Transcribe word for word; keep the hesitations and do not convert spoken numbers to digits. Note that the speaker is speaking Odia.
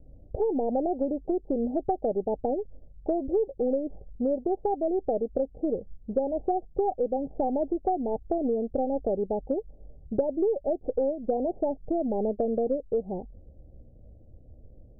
ମାମଲାଗୁଡ଼ିକୁ ଚିହ୍ନଟ କରିବା ପାଇଁ କୋଭିଡ୍ ଉଣେଇଶ ନିର୍ଦ୍ଦେଶାବଳୀ ପରିପ୍ରେକ୍ଷୀରେ ଜନସ୍ୱାସ୍ଥ୍ୟ ଏବଂ ସାମାଜିକ ମାପ ନିୟନ୍ତ୍ରଣ କରିବାକୁ ଡବ୍ଲ୍ୟୁଏଚ୍ଓ ଜନସ୍ୱାସ୍ଥ୍ୟ ମାନଦଣ୍ଡରେ ଏହା